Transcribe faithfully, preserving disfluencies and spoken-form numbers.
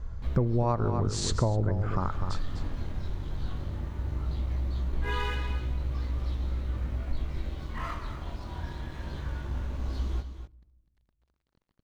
The water was scalding hot.